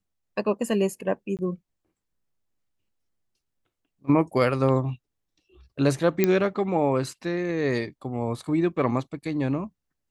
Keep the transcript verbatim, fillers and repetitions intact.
Algo que salía Scrappy Doo. No me acuerdo. El Scrappy Doo era como este, como Scooby-Doo, pero más pequeño, ¿no?